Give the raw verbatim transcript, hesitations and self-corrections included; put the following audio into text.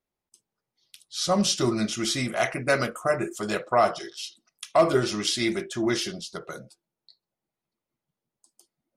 Some students receive academic credit for their projects; others receive a tuition stipend.